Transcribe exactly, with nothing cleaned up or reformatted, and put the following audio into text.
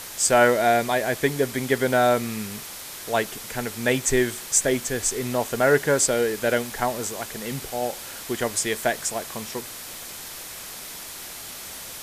So um, I, I think they've been given um, like kind of native status in North America, so they don't count as like an import, which obviously affects like construct